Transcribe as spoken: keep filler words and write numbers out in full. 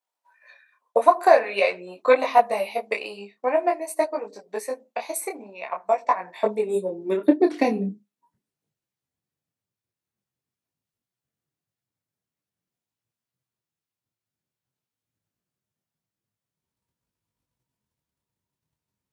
بافكّر يعني كل حد هيحب إيه، ولمّا الناس تاكل وتتبسط باحس إني عبّرت عن حُبّي ليهم من غير ما أتكلم.